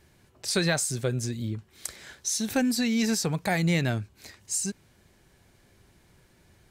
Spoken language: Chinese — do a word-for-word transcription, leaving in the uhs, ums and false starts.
剩下十分之一。十分之一是什么概念呢？十